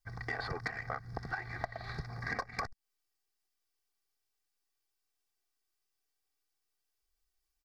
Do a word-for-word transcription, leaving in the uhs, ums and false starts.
Yes, okay. Thank you.